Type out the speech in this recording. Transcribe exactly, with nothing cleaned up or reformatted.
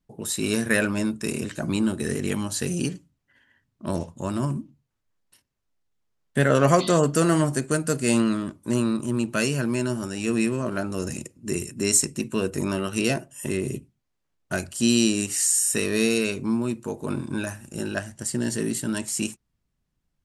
o si es realmente el camino que deberíamos seguir o, o no. Pero los autos autónomos, te cuento que en, en, en mi país, al menos donde yo vivo, hablando de, de, de ese tipo de tecnología, eh, aquí se ve muy poco. En las, en las estaciones de servicio no existe.